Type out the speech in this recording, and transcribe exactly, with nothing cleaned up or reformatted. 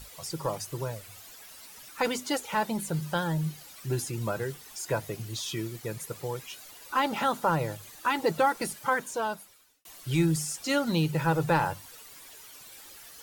across the way. "I was just having some fun," Lucy muttered, scuffing his shoe against the porch. "I'm Hellfire. I'm the darkest parts of—" "You still need to have a bath."